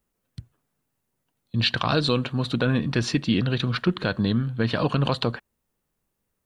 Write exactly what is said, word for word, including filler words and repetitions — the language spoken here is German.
In Stralsund musst du dann den Intercity in Richtung Stuttgart nehmen, welcher auch in Rostock